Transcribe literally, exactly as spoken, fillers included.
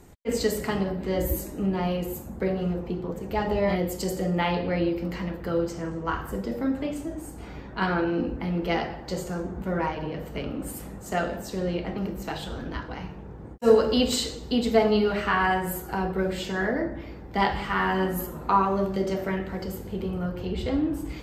It's just kind of this nice bringing of people together. It's just a night where you can kind of go to lots of different places um, and get just a variety of things. So it's really, I think it's special in that way. So each, each venue has a brochure that has all of the different participating locations.